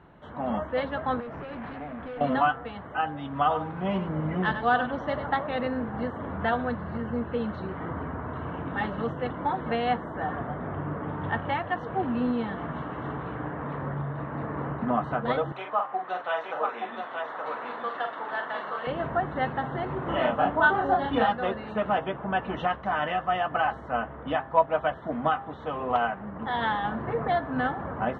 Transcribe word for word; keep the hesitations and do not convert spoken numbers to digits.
Seja convencido de que ele não pensa. Animal nenhum. Agora você está querendo dar uma desentendido. Mas você conversa. Até com as pulguinhas. Nossa, agora mas... eu fiquei com a pulga atrás da orelha. Ficou com a pulga atrás da orelha? Pois é, tá sempre é, vai com a pulga atrás da orelha. Você vai ver como é que o jacaré vai abraçar. E a cobra vai fumar pro seu lado. Ah, não tem medo não. Aí